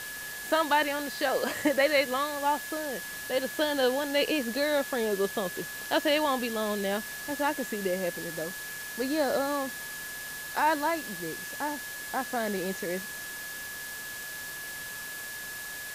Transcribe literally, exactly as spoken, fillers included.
somebody on the show. They they long lost son. They the son of one of their ex-girlfriends or something. I said it won't be long now. I said I can see that happening though. But yeah, um, I like this. I I find it interesting.